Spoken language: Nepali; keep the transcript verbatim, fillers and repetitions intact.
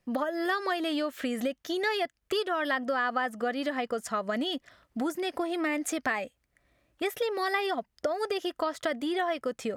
बल्ल मैले यो फ्रिजले किन यति डरलाग्दो आवाज गरिरहेको छ भनी बुझ्ने कोही मान्छे पाएँ। यसले मलाई हप्तौँदेखि कष्ट दिइरहेको थियो!